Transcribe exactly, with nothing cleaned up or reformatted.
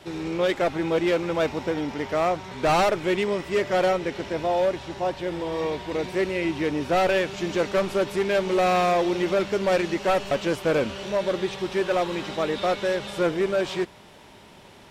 Noi, ca primărie, nu ne mai putem implica, dar venim în fiecare an de câteva ori și facem curățenie, igienizare și încercăm să ținem la un nivel cât mai ridicat acest teren. Am vorbit și cu cei de la municipalitate să vină și